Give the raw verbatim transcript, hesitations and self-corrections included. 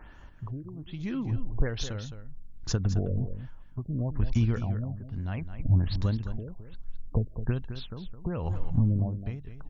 "Greeting to you, fair sir," said the boy, looking up with eager eyes at the knight on his splendid horse that stood so still when the knight bade it.